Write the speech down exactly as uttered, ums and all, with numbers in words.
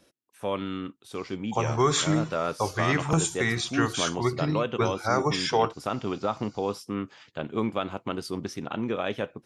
von Social Media. Conversely, ja, das a war noch alles sehr zu Fuß. Man musste dann Leute raussuchen, interessante Sachen posten. Dann irgendwann hat man das so ein bisschen angereichert